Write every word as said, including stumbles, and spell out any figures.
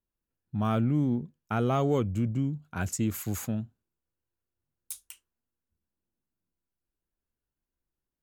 Màálù aláwọ̀ dúdú àti funfun.